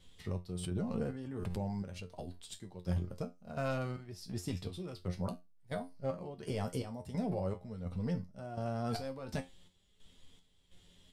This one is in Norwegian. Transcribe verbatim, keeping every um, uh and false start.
flott studio. Vi lurte på om rett og slett alt skulle gå til helvete. Vi, vi stilte også det spørsmålet. Ja. Og en, en av tingene var jo kommuneøkonomien. Så jeg bare tenkte